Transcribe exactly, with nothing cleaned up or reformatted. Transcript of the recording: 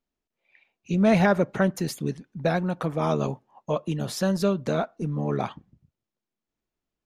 He may have apprenticed with Bagnacavallo or Innocenzo da Imola.